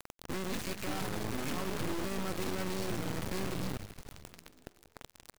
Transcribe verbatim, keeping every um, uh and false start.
verificare, non ho problema della linea,